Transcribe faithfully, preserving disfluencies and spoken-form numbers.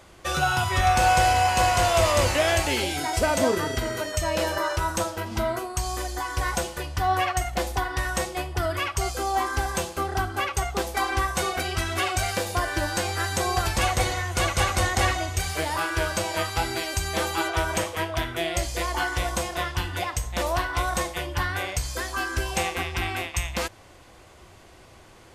Love you, Denny Cagur.